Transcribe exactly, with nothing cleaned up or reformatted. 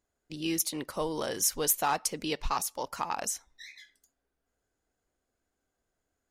used in colas was thought to be a possible cause.